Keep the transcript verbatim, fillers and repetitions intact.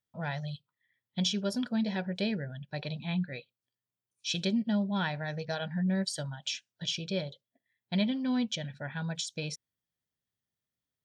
Riley, and she wasn't going to have her day ruined by getting angry. She didn't know why Riley got on her nerves so much, but she did, and it annoyed Jennifer how much space